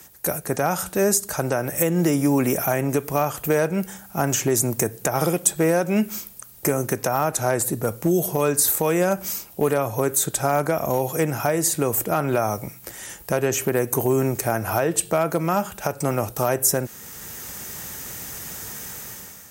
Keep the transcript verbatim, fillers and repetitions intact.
gedacht ist, kann dann Ende Juli eingebracht werden, anschließend gedarrt werden. Gedarrt heißt über Buchholzfeuer oder heutzutage auch in Heißluftanlagen. Dadurch wird der Grünkern haltbar gemacht, hat nur noch dreizehn